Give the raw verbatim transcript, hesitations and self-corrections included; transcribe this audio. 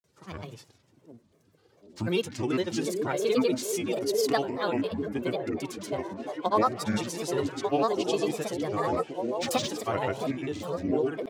Meet to live Jesus Christ, you can see it spelling out in the digital. All of Jesus, all of Jesus, Texas,